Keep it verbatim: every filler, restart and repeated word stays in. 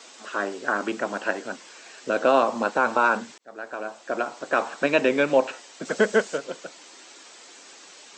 ไทยอ่าบินกลับมาไทยก่อนแล้วก็มาสร้างบ้านกลับแล้วกลับแล้วกลับแล้วกลับไม่งั้นเดี๋ยวเงินหมด